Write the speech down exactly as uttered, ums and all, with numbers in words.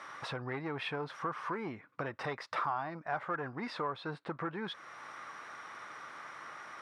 on radio shows for free, but it takes time, effort, and resources to produce.